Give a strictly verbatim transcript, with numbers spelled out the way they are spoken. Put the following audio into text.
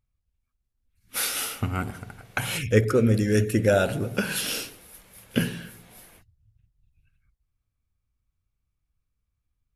E come dimenticarlo?